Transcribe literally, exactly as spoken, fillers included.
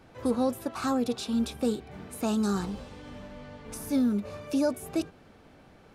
who holds the power to change fate, sang on. Soon, Field's thick